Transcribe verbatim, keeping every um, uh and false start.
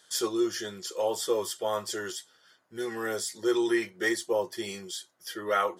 Solutions also sponsors numerous Little League baseball teams throughout